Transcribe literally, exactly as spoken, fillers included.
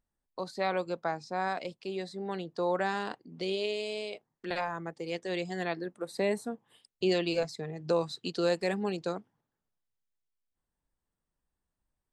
O sea, lo que pasa es que yo soy monitora de la materia de teoría general del proceso y de obligaciones dos. ¿Y tú de qué eres monitor?